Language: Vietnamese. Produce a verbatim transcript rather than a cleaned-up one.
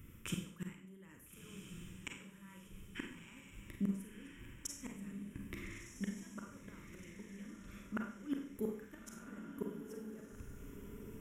Kiểu khác như là xê o, e o hai, hát ép, muối chất thải rắn. Đứng trước báo động đỏ về ô nhiễm, bằng nỗ lực của các cấp chính quyền cùng doanh nghiệp.